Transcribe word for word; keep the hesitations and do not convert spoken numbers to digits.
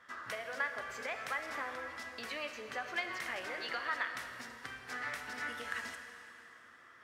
메로나 거칠의 완성! 이 중에 진짜 프렌치파이는 이거 하나! 이게 가장